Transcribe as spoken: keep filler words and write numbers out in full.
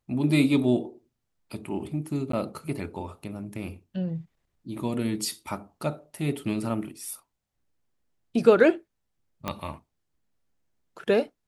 뭔데 이게 뭐, 또 힌트가 크게 될 것 같긴 한데, 음. 이거를 집 바깥에 두는 사람도 있어. 이거를? 어, 어. 그래?